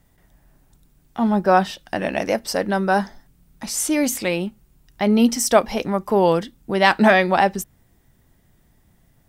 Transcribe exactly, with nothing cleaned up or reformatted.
Oh my gosh, I don't know the episode number. I seriously, I need to stop hitting record without knowing what episode.